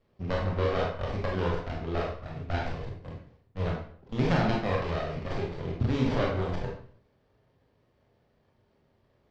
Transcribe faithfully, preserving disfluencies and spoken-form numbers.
Sillä on voi laittaa sitten ylöspäin, kun laittaa, niin pääsee sitten meidän lisämetodia, eli käsitteli pre-sequenced